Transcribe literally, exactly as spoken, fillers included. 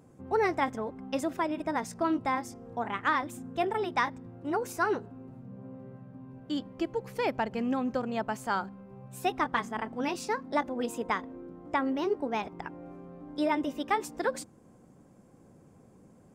Un altre truc és oferir-te descomptes o regals que en realitat no ho són. I què puc fer perquè no em torni a passar? Ser capaç de reconèixer la publicitat, també encoberta. Identificar els trucs